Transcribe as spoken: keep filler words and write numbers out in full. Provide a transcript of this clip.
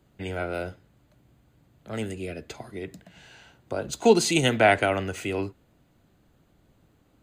And you have a, I don't even think he had a target. But it's cool to see him back out on the field.